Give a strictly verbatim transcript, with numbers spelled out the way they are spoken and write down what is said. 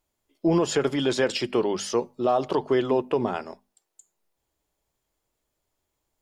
Uno servì l'esercito russo, l'altro quello ottomano.